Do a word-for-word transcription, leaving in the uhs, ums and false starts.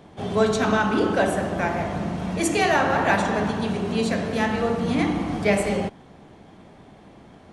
वो क्षमा भी कर सकता है। इसके अलावा राष्ट्रपति की वित्तीय शक्तियाँ भी होती हैं, जैसे